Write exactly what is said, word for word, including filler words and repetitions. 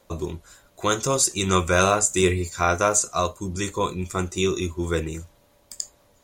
álbum, cuentos y novelas dirigidas al público infantil y juvenil.